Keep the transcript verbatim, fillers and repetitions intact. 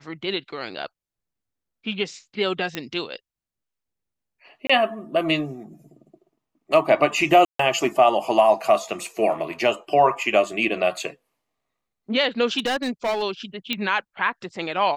never did it growing up. He just still doesn't do it. Yeah, I mean, okay, but she doesn't actually follow halal customs formally. Just pork she doesn't eat, and that's it. Yes, no, she doesn't follow. She she's not practicing at all.